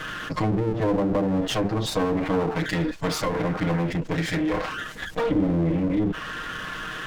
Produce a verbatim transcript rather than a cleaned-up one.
convinti ad andare nel centro storico perché poi stavo tranquillamente in periferia. Poi